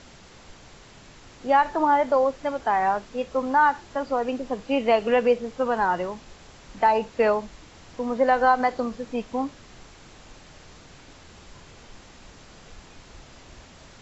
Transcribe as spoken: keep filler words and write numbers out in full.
यार तुम्हारे दोस्त ने बताया कि तुम ना आजकल सोयाबीन की सब्जी रेगुलर बेसिस पे बना रहे हो, डाइट पे हो। तो मुझे लगा मैं तुमसे सीखूं।